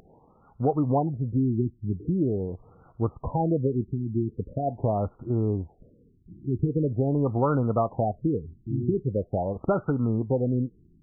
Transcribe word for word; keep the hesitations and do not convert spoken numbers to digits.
what we wanted to do with the beer was kind of what we're trying to do with the podcast is we're taking a journey of learning about craft beer. Mm-hmm. Each of us follow, especially me, but I mean,